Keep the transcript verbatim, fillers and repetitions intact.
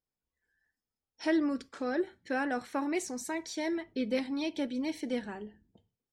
Helmut Kohl peut alors former son cinquième et dernier cabinet fédéral.